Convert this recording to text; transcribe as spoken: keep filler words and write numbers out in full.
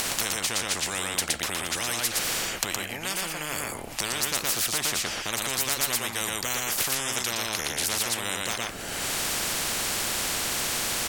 Church of Rome to be proved right, but you never know. There is that suspicion, and of course that's when we go back through the Dark Ages. That's when we go back.